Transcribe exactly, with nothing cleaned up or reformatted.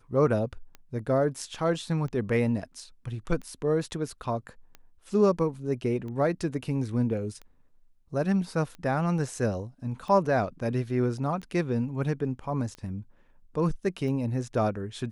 Rode up, the guards charged him with their bayonets, but he put spurs to his cock, flew up over the gate right to the king's windows, let himself down on the sill, and called out that if he was not given what had been promised him, both the king and his daughter should